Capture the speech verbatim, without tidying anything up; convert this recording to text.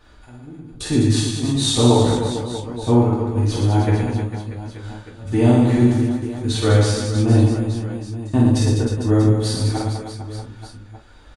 Toots soared, over his ragged. The uncouth, this rest of men, tenanted robes and caps.